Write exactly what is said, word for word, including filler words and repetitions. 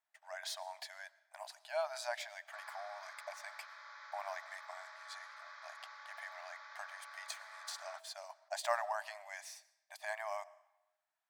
write a song to it, and I was like, yeah, this is actually like pretty cool. Like I think I want to like make my own music, and, like get people to like produce beats for me and stuff. So I started working with Nathaniel Oak.